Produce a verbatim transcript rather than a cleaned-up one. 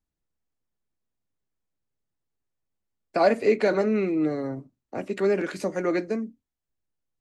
انت عارف ايه كمان؟ عارف ايه كمان الرخيصه وحلوه جدا؟